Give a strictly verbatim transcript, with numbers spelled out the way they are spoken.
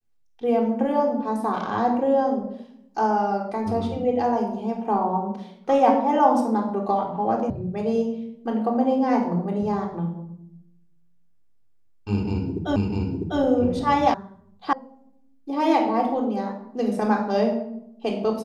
เตรียมเรื่องภาษาเรื่องเอ่อการใช้ชีวิตอะไรอย่างเงี้ยให้พร้อมแต่อยากให้ลองสมัครดูก่อนเพราะว่าจริงๆไม่ได้มันก็ไม่ได้ง่ายแต่มันก็ไม่ได้ยากเนาะอืมอืมอืมอืมเอออืมใช่อยากถ้าถ้าอยากได้ทุนเนี้ยหนึ่งสมัครเลยเห็นปุ๊บ